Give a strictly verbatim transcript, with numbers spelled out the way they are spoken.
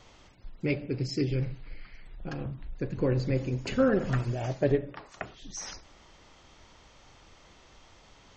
make the decision uh, that the court is making turn on that, but it